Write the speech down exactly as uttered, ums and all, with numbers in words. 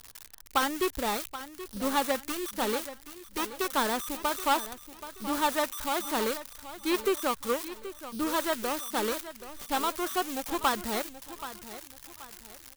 পান্ডিত রায় দু হাজার তিন সালে টেক্কেকারা সুপারফাস্ট, দু হাজার ছয় সালে কীর্তিচক্র, দু হাজার দশ সালে শ্যামাপ্রসাদ মুখোপাধ্যায়ের